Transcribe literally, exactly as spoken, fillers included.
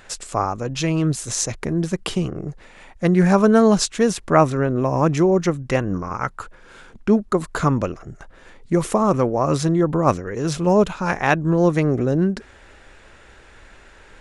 father, James the Second, the king, and you have an illustrious brother-in-law, George of Denmark, Duke of Cumberland. Your father was, and your brother is, Lord High Admiral of England.